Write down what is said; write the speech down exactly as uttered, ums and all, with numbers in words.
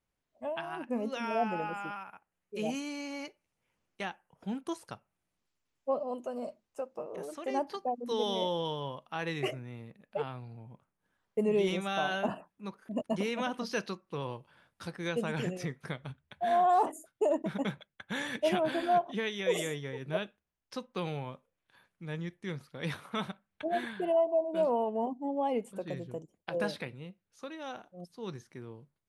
あー、うめっちゃ悩んでるんですよ。わー。今。ええー、いや、本当っすか？ほ、本当に、ちょっと、いや、うーってなってそれちょったタイミングで、と、あれですね。あの、手ぬるいゲーですか？ マーの、ゲーマーとしてはちょっと格が下がるっていうか ああいえ、でや、もその、いやいやいやいやいや、な、ちょっともう、何言ってるんですか？いや、やってる間にでたも、モンハンワイルズとか出た確かにしあ、確て、かにね。それはうんそうですけど、